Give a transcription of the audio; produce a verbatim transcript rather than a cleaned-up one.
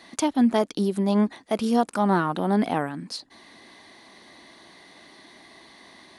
It happened that evening that he had gone out on an errand.